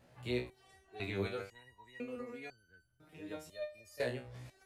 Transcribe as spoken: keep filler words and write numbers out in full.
que, de que el gobierno de Río, que ya hacía quince años,